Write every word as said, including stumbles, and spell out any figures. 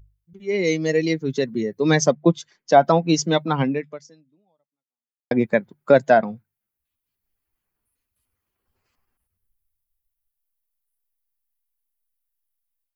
भी है, यही मेरे लिए फ्यूचर भी है, तो मैं सब कुछ चाहता हूँ कि इसमें अपना हंड्रेड परसेंट दूं और आगे कर करता रहूं।